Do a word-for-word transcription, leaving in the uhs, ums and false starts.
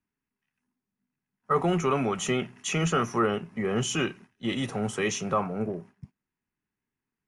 而公主的母亲清顺夫人袁氏也一同随行到蒙古。